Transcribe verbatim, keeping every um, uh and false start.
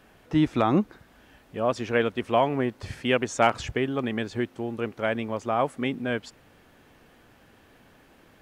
Relativ lang? Ja, es ist relativ lang mit vier bis sechs Spielern. Ich nehme das heute Wunder im Training, was läuft, mitnehmen.